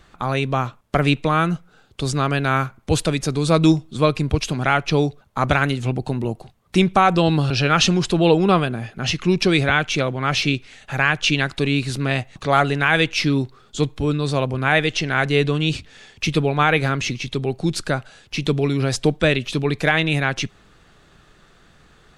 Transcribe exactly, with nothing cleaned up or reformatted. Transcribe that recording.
ale iba prvý plán, to znamená postaviť sa dozadu s veľkým počtom hráčov a brániť v hlbokom bloku. Tým pádom, že naše mužstvo bolo unavené, naši kľúčoví hráči alebo naši hráči, na ktorých sme kládli najväčšiu zodpovednosť alebo najväčšie nádeje do nich, či to bol Marek Hamšík, či to bol Kucka, či to boli už aj stoperi, či to boli krajní hráči.